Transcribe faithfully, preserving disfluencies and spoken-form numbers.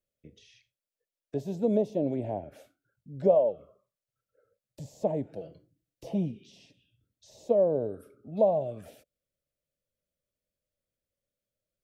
This is the mission we have. Go, disciple, teach, serve, love.